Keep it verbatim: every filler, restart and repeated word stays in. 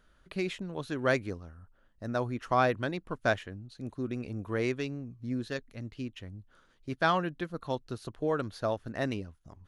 Education was irregular, and though he tried many professions, including engraving, music, and teaching, he found it difficult to support himself in any of them.